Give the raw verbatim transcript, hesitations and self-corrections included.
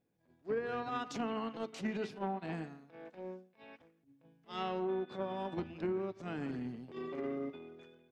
Well, I turned the key this morning. My old car wouldn't do a thing.